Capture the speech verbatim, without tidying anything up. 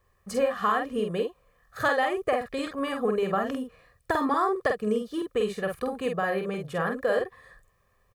مجھے حال ہی میں خلائی تحقیق میں ہونے والی تمام تکنیکی پیش رفتوں کے بارے میں جان کر